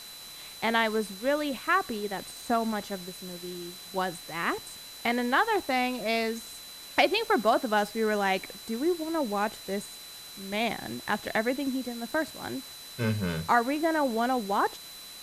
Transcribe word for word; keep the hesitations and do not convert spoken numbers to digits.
And I was really happy that so much of this movie was that. And another thing is, I think for both of us, we were like, do we want to watch this man after everything he did in the first one? Mm-hmm. Are we going to want to watch